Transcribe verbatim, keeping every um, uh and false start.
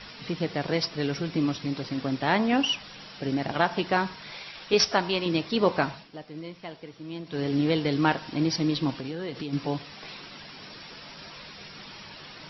superficie terrestre en los últimos ciento cincuenta años, primera gráfica. Es también inequívoca la tendencia al crecimiento del nivel del mar en ese mismo periodo de tiempo.